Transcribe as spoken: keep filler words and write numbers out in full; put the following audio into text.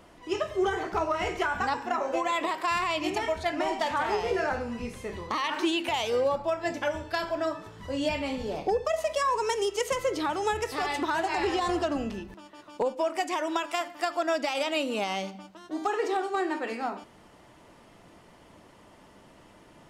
ये तो पूरा ढका हुआ है, ज्यादा पूरा ढका है, नीचे पोर्शन बहुत अच्छा है। भी लगा दूंगी इससे तो। हाँ ठीक है, ऊपर में झाड़ू का कोनो ये नहीं है। ऊपर से क्या होगा, मैं नीचे से ऐसे झाड़ू मार के स्वच्छ भारत अभियान करूंगी। ऊपर का झाड़ू मार का, का कोनो जायगा नहीं है, ऊपर भी झाड़ू मारना पड़ेगा।